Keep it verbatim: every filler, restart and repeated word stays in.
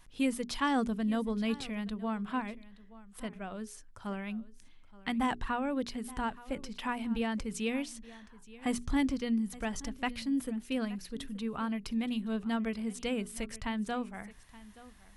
"He is a child of a noble nature and a warm heart," said Rose, coloring, "and that power which has thought fit to try him beyond his years has planted in his breast affections and feelings which would do honor to many who have numbered his days six times over."